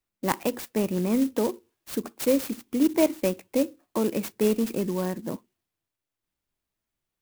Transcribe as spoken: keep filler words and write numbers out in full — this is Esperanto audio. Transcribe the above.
La eksperimento sukcesis pli perfekte, ol esperis Eduardo.